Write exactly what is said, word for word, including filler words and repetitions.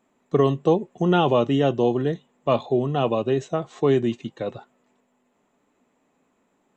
Pronto una abadía doble, bajo una abadesa, fue edificada.